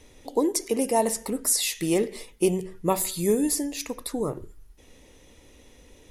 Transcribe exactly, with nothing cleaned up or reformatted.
und illegales Glücksspiel in mafiösen Strukturen.